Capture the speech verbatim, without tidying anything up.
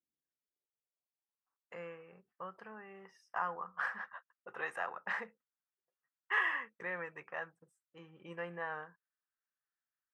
Eh, otro es agua. Otro es agua. Créeme, te cansas y, y no hay nada.